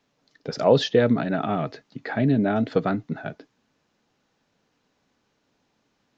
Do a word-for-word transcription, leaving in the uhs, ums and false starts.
Das Aussterben einer Art, die keine nahen Verwandten hat.